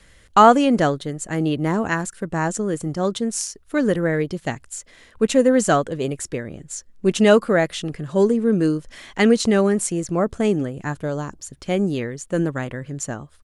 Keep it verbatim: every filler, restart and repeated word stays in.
All the indulgence I need now ask for Basil is indulgence for literary defects, which are the result of inexperience, which no correction can wholly remove, and which no one sees more plainly after a lapse of ten years than the writer himself.